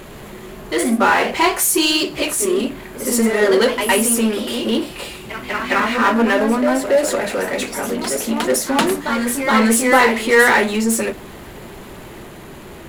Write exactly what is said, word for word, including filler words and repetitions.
This is by Pexi Pixie. This is their lip icing cake. And I have another one like this, so I feel like I should probably just keep this one. And this is by Pure. I use this in a